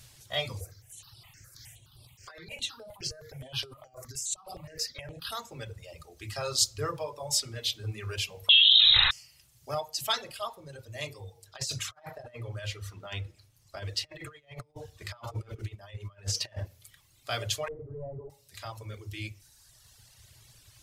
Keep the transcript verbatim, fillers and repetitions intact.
angle. I need to represent the measure of the supplement and the complement of the angle because they're both also mentioned in the original problem. Well, to find the complement of an angle, I subtract that angle measure from ninety. If I have a ten degree angle, the complement would be ninety minus ten. If I have a twenty degree angle, the complement would be